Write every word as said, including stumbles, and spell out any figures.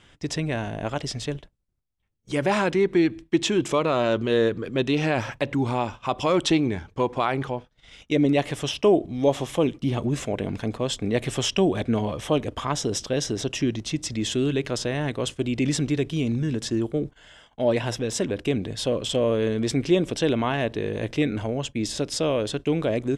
Det tænker jeg er ret essentielt. Ja, hvad har det be- betydet for dig med, med det her, at du har, har prøvet tingene på, på egen krop? Jamen, jeg kan forstå, hvorfor folk de har udfordringer omkring kosten. Jeg kan forstå, at når folk er presset og stresset, så tyrer de tit til de søde, lækre sager, ikke også? Fordi det er ligesom det, der giver en midlertidig ro. Og jeg har selv været gennem det. Så, så øh, hvis en klient fortæller mig, at, øh, at klienten har overspist, så, så, så dunker jeg ikke ved.